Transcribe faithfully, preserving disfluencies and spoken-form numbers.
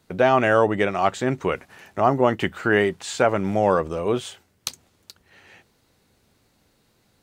The down arrow, we get an aux input. Now I'm going to create seven more of those.